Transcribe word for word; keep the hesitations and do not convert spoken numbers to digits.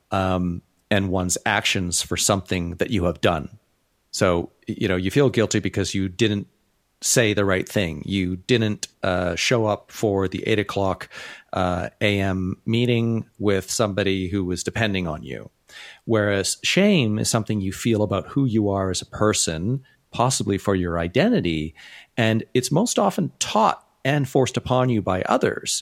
um, and one's actions for something that you have done. So, you know, you feel guilty because you didn't say the right thing. You didn't uh, show up for the eight o'clock uh, a m meeting with somebody who was depending on you. Whereas shame is something you feel about who you are as a person, possibly for your identity. And it's most often taught and forced upon you by others.